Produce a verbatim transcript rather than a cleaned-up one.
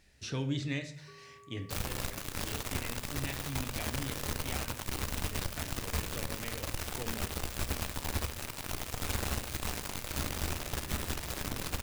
show business, y entonces tienen una química muy especial, tanto Víctor Romero como